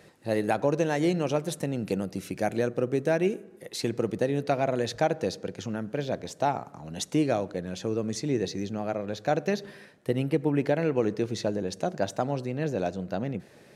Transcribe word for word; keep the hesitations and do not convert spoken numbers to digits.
És a dir, d'acord amb la llei, nosaltres tenim que notificar-li al propietari. Si el propietari no t'agarra les cartes perquè és una empresa que està on estiga o que en el seu domicili decidís no agarrar les cartes, tenim que publicar en el boletí oficial de l'Estat. Gastamos diners de l'Ajuntament.